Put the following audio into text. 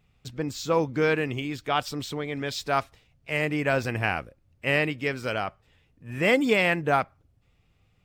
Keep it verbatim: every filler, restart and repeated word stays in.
has been so good, and he's got some swing and miss stuff, and he doesn't have it, and he gives it up. Then you end up